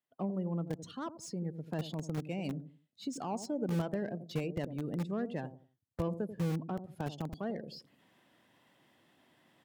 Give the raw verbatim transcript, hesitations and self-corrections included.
only one of the top senior professionals in the game, she's also the mother of J W and Georgia, both of whom are professional players.